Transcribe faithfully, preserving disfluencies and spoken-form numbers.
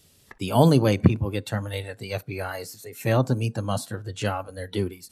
The only way people get terminated at the F B I is if they fail to meet the muster of the job and their duties.